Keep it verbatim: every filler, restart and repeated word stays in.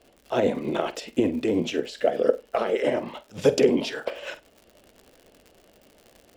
I am not in danger, Skylar. I am the danger.